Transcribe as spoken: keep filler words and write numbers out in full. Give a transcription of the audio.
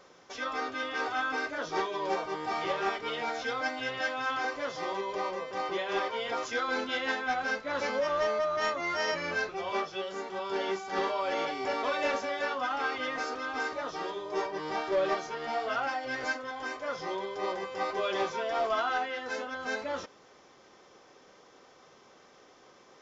В чем не окажу, я ни в чем не окажу, я ни в чем не окажу. Множество историй, коли желаешь, расскажу, коли желаешь, расскажу, коли желаешь, расскажу.